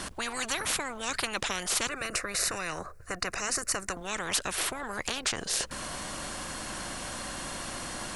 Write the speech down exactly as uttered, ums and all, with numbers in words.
We were therefore walking upon sedimentary soil, the deposits of the waters of former ages.